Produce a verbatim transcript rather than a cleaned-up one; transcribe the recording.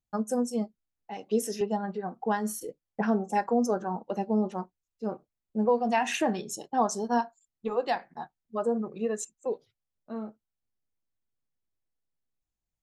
能增进哎彼此之间的这种关系，然后你在工作中，我在工作中就能够更加顺利一些。但我觉得它有点儿难，我在努力的去做。嗯